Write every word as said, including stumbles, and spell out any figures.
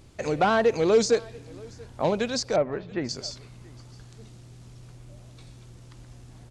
and we bind it and we loose it, only to discover it's Jesus.